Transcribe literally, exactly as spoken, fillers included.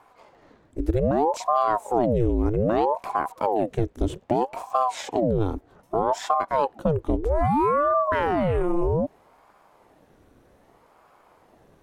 It reminds me of when you were in Minecraft and you get those big fish in the ocean icon go.